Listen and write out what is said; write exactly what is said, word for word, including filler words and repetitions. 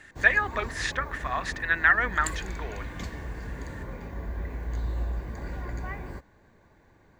They are both stuck fast in a narrow mountain gorge.